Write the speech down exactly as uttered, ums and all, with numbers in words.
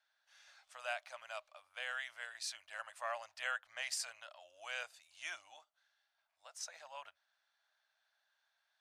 for that coming up very, very soon. Darren McFarland, Derek Mason with you. Let's say hello to